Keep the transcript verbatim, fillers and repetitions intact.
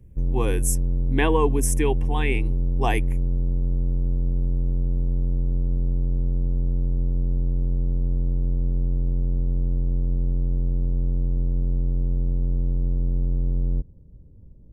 was Mello was still playing like